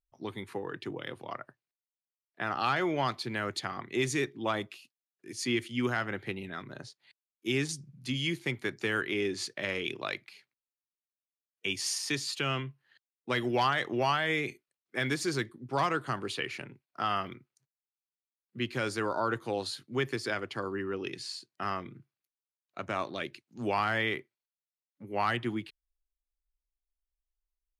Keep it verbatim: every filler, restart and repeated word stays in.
looking forward to Way of Water. And I want to know, Tom, is it like, see if you have an opinion on this. Is, do you think that there is a, like, a system, like why, why, and this is a broader conversation, um, because there were articles with this Avatar re-release, um, about like, why, why do we